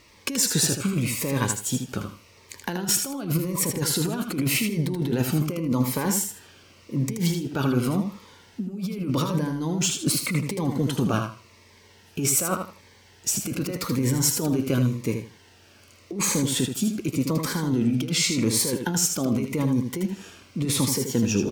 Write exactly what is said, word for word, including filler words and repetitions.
Qu'est-ce que ça pouvait lui faire à ce type ? À l'instant, elle venait de s'apercevoir que le filet d'eau de la fontaine d'en face, dévié par le vent, mouillait le bras d'un ange sculpté en contrebas. Et ça, c'était peut-être des instants d'éternité. Au fond, ce type était en train de lui gâcher le seul instant d'éternité de son septième jour.